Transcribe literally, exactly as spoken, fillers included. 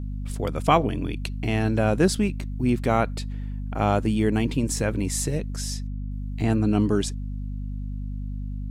for the following week. And uh, this week we've got uh, the year nineteen seventy-six and the numbers